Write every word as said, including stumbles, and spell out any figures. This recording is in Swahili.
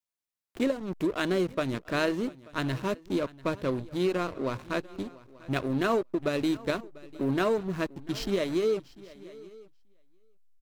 Kila mtu anayefanya kazi ana haki ya kupata ujira wa haki na unaokubalika, unaomhakikishia yeye